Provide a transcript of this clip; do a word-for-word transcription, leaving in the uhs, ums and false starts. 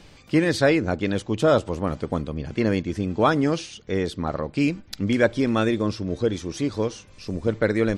¿Quién es Said? ¿A quién escuchas? Pues bueno, te cuento. Mira, tiene veinticinco años, es marroquí, vive aquí en Madrid con su mujer y sus hijos. Su mujer perdió el